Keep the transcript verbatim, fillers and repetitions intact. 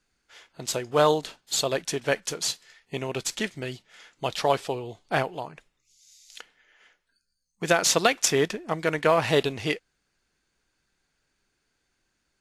and say weld selected vectors in order to give me my trifoil outline. With that selected, I'm going to go ahead and hit